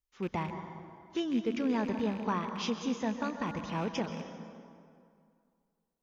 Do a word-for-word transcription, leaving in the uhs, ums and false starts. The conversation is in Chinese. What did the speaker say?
负担。另一个重要的变化是计算方法的调整。